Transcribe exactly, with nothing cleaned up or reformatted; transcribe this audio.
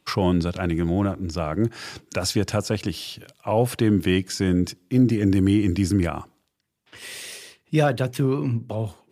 schon seit einigen Monaten sagen, dass wir tatsächlich auf dem Weg sind in die Endemie in diesem Jahr? Ja, dazu braucht